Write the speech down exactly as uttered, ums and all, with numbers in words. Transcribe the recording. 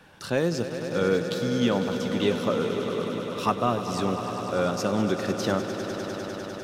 treize, euh, qui en particulier euh, rabat, disons, euh, un certain nombre de chrétiens